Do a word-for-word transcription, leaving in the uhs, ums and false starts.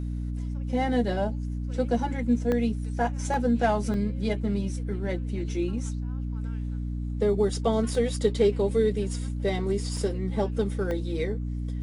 Canada took one hundred thirty-seven thousand Vietnamese refugees. There were sponsors to take over these families and help them for a year.